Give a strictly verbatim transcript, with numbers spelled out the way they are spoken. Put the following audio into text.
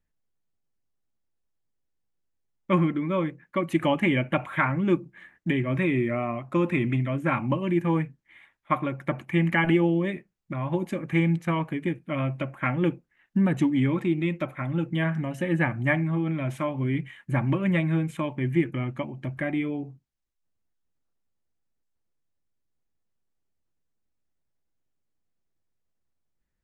Ừ đúng rồi, cậu chỉ có thể là tập kháng lực để có thể ờ, cơ thể mình nó giảm mỡ đi thôi. Hoặc là tập thêm cardio ấy, đó hỗ trợ thêm cho cái việc ờ, tập kháng lực. Nhưng mà chủ yếu thì nên tập kháng lực nha, nó sẽ giảm nhanh hơn là so với giảm mỡ nhanh hơn so với việc là cậu tập cardio.